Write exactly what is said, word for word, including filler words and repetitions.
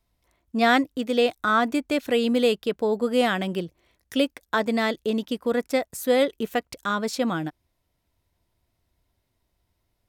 ഞാൻ ഇതിലെ ആദ്യത്തെ ഫ്രെയിമിലേക്ക് പോകുകയാണെങ്കിൽ ക്ലിക്ക് അതിനാൽ എനിക്ക് കുറച്ച് സ്വേൾ ഇഫക്റ്റ് ആവശ്യമാണ്.